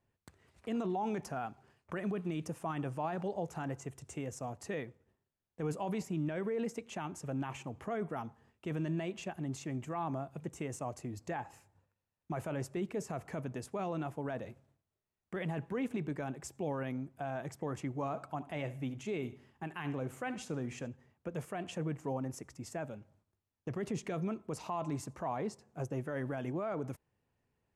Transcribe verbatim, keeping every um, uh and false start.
In the longer term, Britain would need to find a viable alternative to T S R two. There was obviously no realistic chance of a national programme, given the nature and ensuing drama of the T S R two's death. My fellow speakers have covered this well enough already. Britain had briefly begun exploring uh, exploratory work on A F V G, an Anglo-French solution, but the French had withdrawn in sixty-seven. The British government was hardly surprised, as they very rarely were with the